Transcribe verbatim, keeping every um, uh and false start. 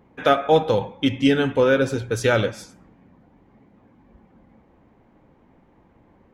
planeta Otto y tienen poderes especiales.